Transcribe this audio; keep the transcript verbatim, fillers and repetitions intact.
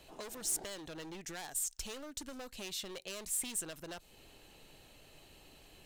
Overspend on a new dress, tailored to the location and season of the night.